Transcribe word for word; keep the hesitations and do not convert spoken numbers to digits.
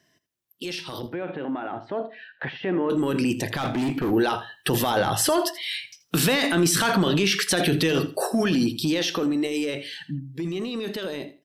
יש הרבה יותר מה לעשות, קשה מאוד מאוד להיתקע בלי פעולה טובה לעשות, והמשחק מרגיש קצת יותר קולי, כי יש כל מיני בניינים יותר...